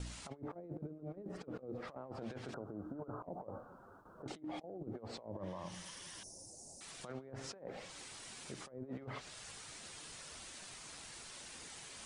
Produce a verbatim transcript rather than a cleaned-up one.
And we pray that in the midst of those trials and difficulties, you would help us to keep hold of your sovereign love. When we are sick, we pray that you